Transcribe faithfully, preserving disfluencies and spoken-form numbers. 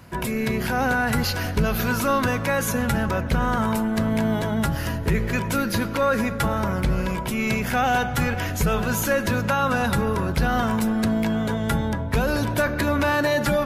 की ख्वाहिश लफ्जों में कैसे मैं बताऊं, एक तुझको ही पाने की खातिर सबसे जुदा मैं हो जाऊं। कल तक मैंने जो